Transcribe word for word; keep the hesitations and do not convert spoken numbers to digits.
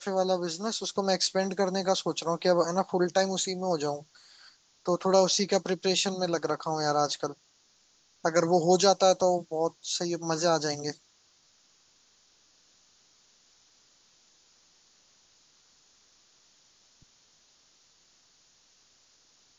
वाला बिजनेस, उसको मैं एक्सपेंड करने का सोच रहा हूँ कि अब है ना फुल टाइम उसी में हो जाऊं। तो थोड़ा उसी का प्रिपरेशन में लग रखा हूँ यार आजकल। अगर वो हो जाता है तो बहुत सही, मजे आ जाएंगे।